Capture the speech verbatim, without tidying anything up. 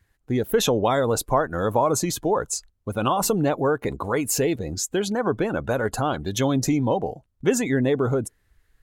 the official wireless partner of Odyssey Sports. With an awesome network and great savings, there's never been a better time to join T-Mobile. Visit your neighborhood